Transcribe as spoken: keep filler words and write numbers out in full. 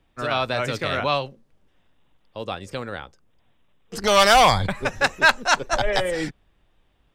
So, oh, that's oh, okay. Well, hold on. He's coming around. What's going on? Hey.